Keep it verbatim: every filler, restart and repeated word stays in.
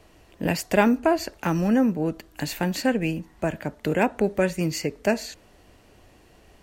Les trampes amb un embut es fan servir per capturar pupes d'insectes.